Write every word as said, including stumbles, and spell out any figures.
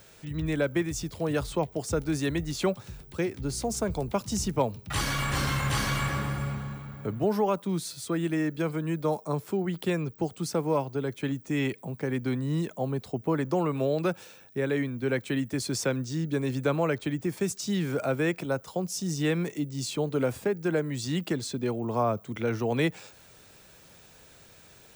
Illuminé la baie des Citrons hier soir pour sa deuxième édition, près de cent cinquante participants. Bonjour à tous, soyez les bienvenus dans Info Week-end pour tout savoir de l'actualité en Calédonie, en métropole et dans le monde. Et à la une de l'actualité ce samedi, bien évidemment l'actualité festive avec la trente-sixième édition de la Fête de la musique. Elle se déroulera toute la journée.